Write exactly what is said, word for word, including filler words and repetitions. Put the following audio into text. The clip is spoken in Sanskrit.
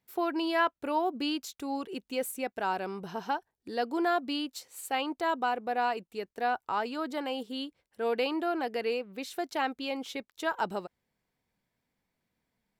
कैलिफोर्निया प्रो बीच् टूर् इत्यस्य प्रारम्भः लगूना बीच्, सैण्टा बार्बरा इत्यत्र आयोजनैः रोडेण्डो नगरे विश्व चैम्पियनशिप् च अभवत्।